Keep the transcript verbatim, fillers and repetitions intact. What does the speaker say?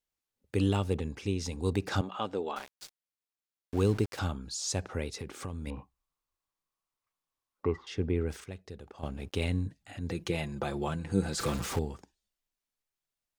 beloved and pleasing, will become otherwise, will become separated from me. This should be reflected upon again and again by one who has gone forth.